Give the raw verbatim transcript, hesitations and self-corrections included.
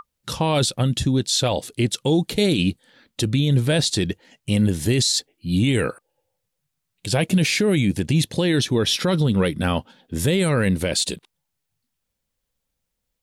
cause unto itself. It's okay to be invested in this year. Because I can assure you that these players who are struggling right now, they are invested.